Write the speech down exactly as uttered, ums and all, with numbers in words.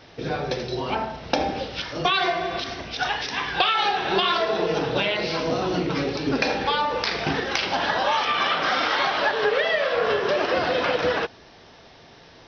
One. Bottom! Bottom! Bottom! Lance. Bottom!